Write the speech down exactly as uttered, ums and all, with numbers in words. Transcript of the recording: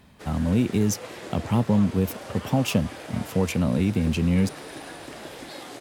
anomaly is a problem with propulsion. Unfortunately, the engineers